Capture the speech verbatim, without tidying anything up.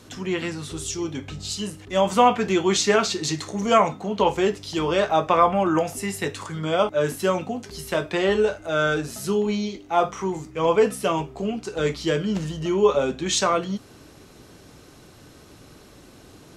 tous les réseaux sociaux de Peaches. Et en faisant un peu des recherches, j'ai trouvé un compte en fait qui aurait apparemment lancé cette rumeur. Euh, c'est un compte qui s'appelle euh, Zoe Approved. Et en fait c'est un compte euh, qui a mis une vidéo euh, de Charli